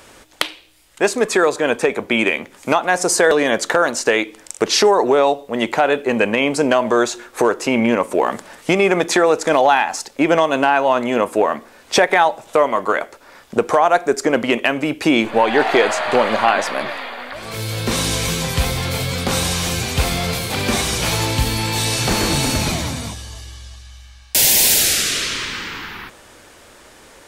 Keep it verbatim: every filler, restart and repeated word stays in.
This material is going to take a beating, not necessarily in its current state, but sure it will when you cut it into names and numbers for a team uniform. You need a material that's going to last, even on a nylon uniform. Check out Thermogrip, the product that's going to be an M V P while your kid's doing the Heisman.